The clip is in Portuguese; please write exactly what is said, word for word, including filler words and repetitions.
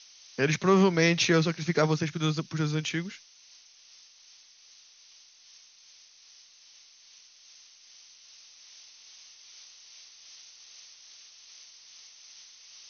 Eles provavelmente iam sacrificar vocês pros deuses antigos.